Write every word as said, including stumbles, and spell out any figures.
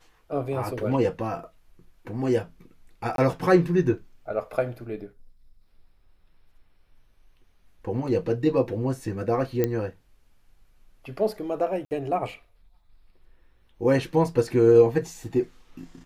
Un Viens ah, Sauvage. Pour moi, il n'y a pas. Pour moi, il y a. Alors, prime tous les deux. Alors, prime tous les deux. Pour moi, il n'y a pas de débat. Pour moi, c'est Madara qui gagnerait. Tu penses que Madara il gagne large? Ouais, je pense parce que en fait, c'était